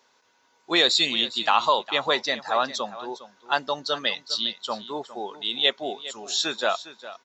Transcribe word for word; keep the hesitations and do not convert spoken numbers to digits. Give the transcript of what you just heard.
威尔逊于抵达后，便会见台湾总督安东真美及总督府林业部主事者。